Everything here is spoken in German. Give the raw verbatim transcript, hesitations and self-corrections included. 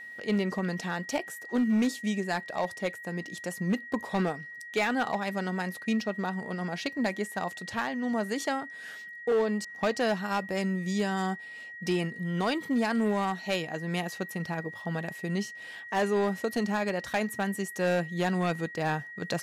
in den Kommentaren Text und mich, wie gesagt, auch Text, damit ich das mitbekomme. Gerne auch einfach nochmal einen Screenshot machen und nochmal schicken. Da gehst du auf total Nummer sicher. Und heute haben wir den neunten Januar. Hey, also mehr als vierzehn Tage brauchen wir dafür nicht. Also vierzehn Tage, der dreiundzwanzigsten Januar wird der wird das